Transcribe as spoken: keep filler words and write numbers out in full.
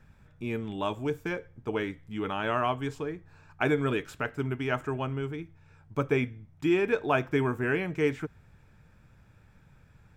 in love with it, the way you and I are, obviously. I didn't really expect them to be after one movie, but they did, like, they were very engaged with